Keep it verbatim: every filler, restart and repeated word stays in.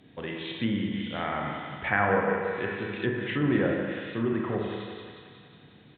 speed, um, power. It's, it's, it's truly a, it's a really cool